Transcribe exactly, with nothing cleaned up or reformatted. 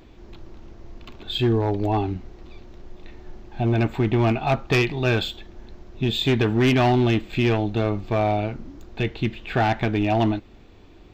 zero one. And then if we do an update list, you see the read-only field of uh, that keeps track of the element.